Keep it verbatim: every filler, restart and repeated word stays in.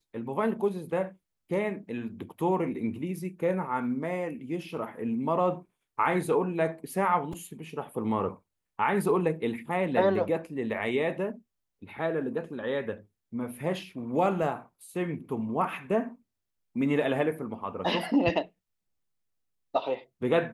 البوفاين ليكوزيس ده كان الدكتور الانجليزي كان عمال يشرح المرض. عايز اقول لك ساعه ونص بيشرح في المرض. عايز اقول لك الحاله اللي حلو. جت للعياده الحاله اللي جت للعياده ما فيهاش ولا سيمتوم واحده من اللي قالها لي في المحاضره. شفت؟ صحيح. بجد